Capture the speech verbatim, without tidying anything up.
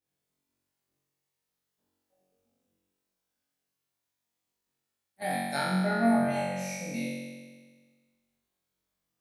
হ্যাঁ, গান বাজনাও আমি শুনি।